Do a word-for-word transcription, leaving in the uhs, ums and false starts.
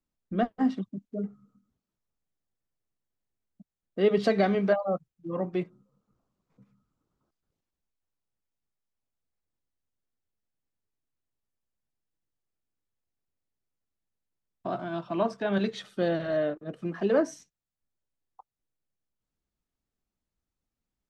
ماشي، مش مشكلة. ايه بتشجع مين بقى في الأوروبي؟ آه، خلاص كده مالكش في غير في المحل بس.